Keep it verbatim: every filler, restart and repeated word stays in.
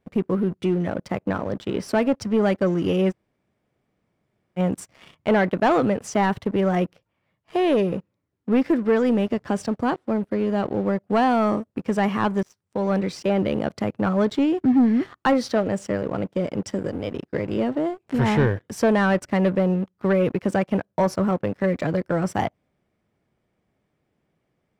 people who do know technology. So I get to be like a liaison and our development staff to be like, hey, we could really make a custom platform for you that will work well because I have this full understanding of technology. Mm-hmm. I just don't necessarily want to get into the nitty gritty of it. For yeah. sure. So now it's kind of been great because I can also help encourage other girls that